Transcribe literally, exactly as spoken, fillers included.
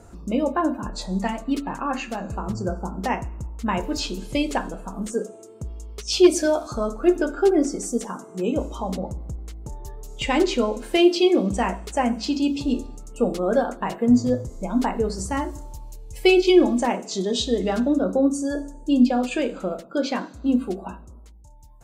没有办法承担一百二十万房子的房贷，买不起飞涨的房子。汽车和 cryptocurrency 市场也有泡沫。全球非金融债占 G D P 总额的 百分之两百六十三。非金融债指的是员工的工资、应交税和各项应付款。